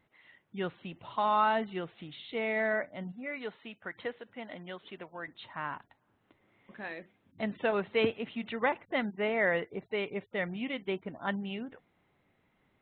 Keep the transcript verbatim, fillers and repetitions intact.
You'll see pause, you'll see share, and here you'll see participant and you'll see the word chat. Okay. And so if they if you direct them there, if they if they're muted, they can unmute,